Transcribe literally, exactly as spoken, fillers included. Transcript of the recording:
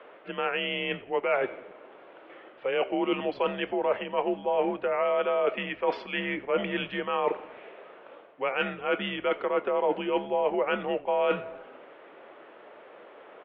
أجمعين. وبعد، فيقول المصنف رحمه الله تعالى في فصل رمي الجمار: وعن أبي بكرة رضي الله عنه قال: